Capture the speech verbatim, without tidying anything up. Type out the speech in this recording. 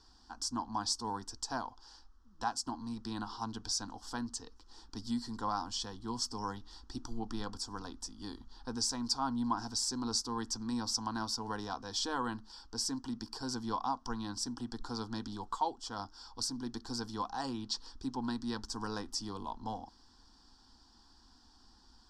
That's not my story to tell. That's not me being one hundred percent authentic. But you can go out and share your story. People will be able to relate to you. At the same time, you might have a similar story to me or someone else already out there sharing, but simply because of your upbringing, simply because of maybe your culture, or simply because of your age, people may be able to relate to you a lot more.